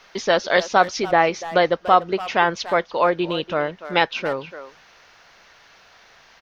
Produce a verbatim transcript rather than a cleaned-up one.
services are subsidized by the Public Transport Coordinator, Metro.